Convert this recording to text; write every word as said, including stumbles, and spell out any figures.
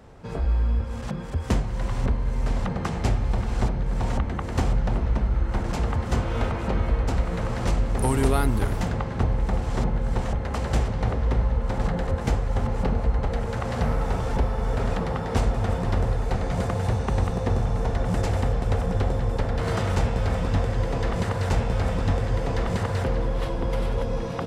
Orlander.